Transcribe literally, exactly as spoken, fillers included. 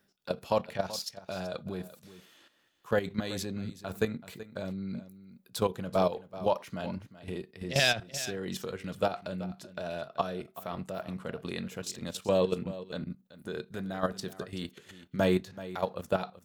a podcast uh, with Craig Mazin, I think, um, talking about Watchmen, his, his yeah. series version of that, and uh, I found that incredibly interesting as well, and and the the narrative that he made out of that